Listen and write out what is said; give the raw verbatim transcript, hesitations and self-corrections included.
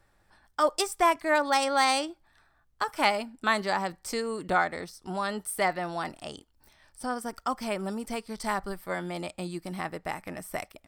Oh, it's that girl, Lele. Okay. Mind you, I have two daughters, one seven, one eight. So I was like, okay, let me take your tablet for a minute and you can have it back in a second.